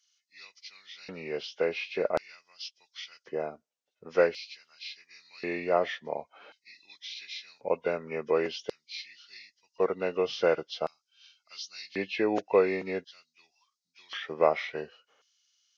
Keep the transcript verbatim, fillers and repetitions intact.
i obciążeni jesteście, a ja was pokrzepię. Weźcie na siebie moje jarzmo i uczcie się ode mnie, bo jestem cichy i pokornego serca, a znajdziecie ukojenie dla dusz waszych.